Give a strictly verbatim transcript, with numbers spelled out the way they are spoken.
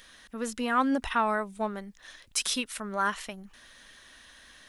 It was beyond the power of woman to keep from laughing.